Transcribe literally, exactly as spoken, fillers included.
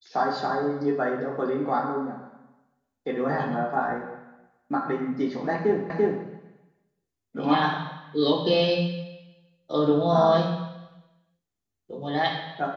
Xoay xoay như vậy đâu có liên quan luôn nhỉ? Cái đuôi hẳn là phải mặc định chỉ xuống đất chứ, chứ Thế đúng không? à? Ừ, ok. Ừ, đúng À, rồi. Đúng rồi đấy. rồi.